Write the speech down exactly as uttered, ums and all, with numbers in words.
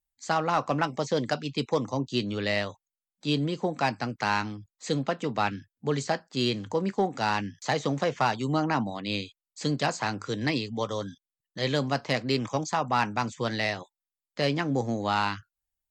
ชาวลาวกำลังเผชิญกับอิทธิพลของจีนอยู่แล้วจีนมีโครงการต่างๆซึ่งปัจจุบันบริษัทจีนก็มีโครงการสายส่งไฟฟ้าอยู่เมืองหน้าหมอนี้ซึ่งจะสร้างขึ้นในอีกบ่ดนได้เริ่มวัดแทกดินของชาวบ้านบางส่วนแล้วแต่ยังบ่ฮู้ว่า